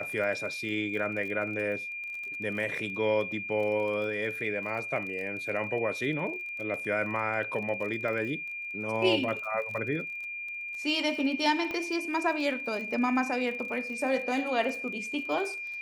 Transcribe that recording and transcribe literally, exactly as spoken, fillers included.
ciudades así grandes, grandes de México, tipo D F y demás, también será un poco así, ¿no? En las ciudades más cosmopolitas de allí, ¿no sí. pasa algo parecido? Sí, definitivamente sí es más abierto, el tema más abierto, por decir, sobre todo en lugares turísticos.